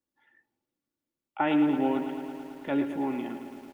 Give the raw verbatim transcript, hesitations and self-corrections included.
Inglewood, California.